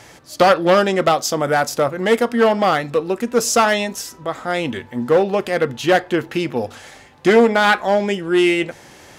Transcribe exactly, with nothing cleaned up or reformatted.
Start learning about some of that stuff and make up your own mind, but look at the science behind it and go look at objective people. Do not only read